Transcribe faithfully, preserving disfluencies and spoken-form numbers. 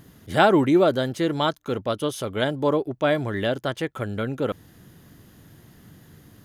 ह्या रूढिवादांचेर मात करपाचो सगळ्यांत बरो उपाय म्हणल्यार ताचें खंडण करप.